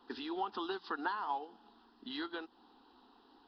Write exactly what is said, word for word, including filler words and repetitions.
If you want to live for now, you're going to